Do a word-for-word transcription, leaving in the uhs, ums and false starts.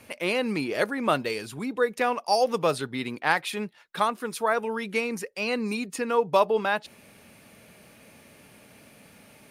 and me every Monday as we break down all the buzzer-beating action, conference rivalry games, and need-to-know bubble match.